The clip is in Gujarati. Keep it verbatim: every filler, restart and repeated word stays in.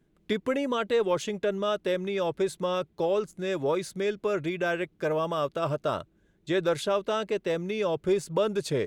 ટિપ્પણી માટે વોશિંગ્ટનમાં તેમની ઓફિસમાં કૉલ્સને વૉઇસમેઇલ પર રિડાયરેક્ટ કરવામાં આવતાં હતાં, જે દર્શાવતાં કે તેમની ઓફિસ બંધ છે.